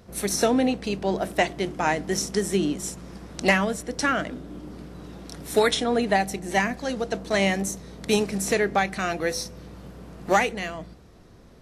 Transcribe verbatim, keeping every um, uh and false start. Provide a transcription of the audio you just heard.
For so many people affected by this disease, now is the time. Fortunately, that's exactly what the plans being considered by Congress right now